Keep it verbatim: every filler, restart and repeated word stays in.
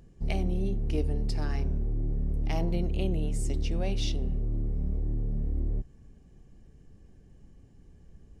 any given time and in any situation.